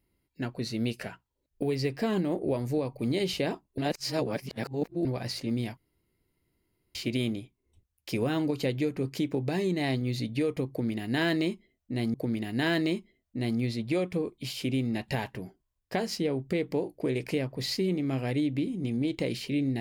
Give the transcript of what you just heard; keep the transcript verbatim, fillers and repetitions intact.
na kuzimika. Uwezekano wa mvua kunyesha unasawa wa asilimia ishirini. Kiwango cha joto kipo baina ya nyuzi joto kumi na nane na kumi na nane na nyuzi joto ishirini na tatu. Kasi ya upepo kuelekea kusini magharibi ni mita ishirini na